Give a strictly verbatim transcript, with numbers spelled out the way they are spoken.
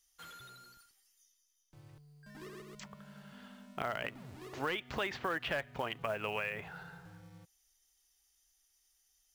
Alright. Great place for a checkpoint, by the way.